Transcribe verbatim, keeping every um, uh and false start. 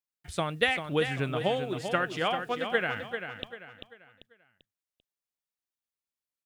on deck, on Wizards deck, in the Wizards hole. We start you off on the gridiron.